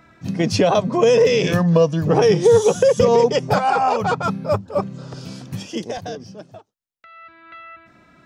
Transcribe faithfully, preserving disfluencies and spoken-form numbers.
Good job, Quinny. Your mother was right here, so proud. Yes.